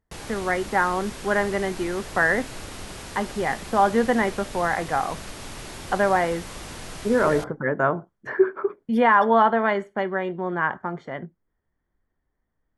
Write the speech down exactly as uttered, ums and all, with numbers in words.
to write down what I'm going to do first, I can't. So I'll do it the night before I go. Otherwise... You're always prepared, though. Yeah, well, otherwise my brain will not function.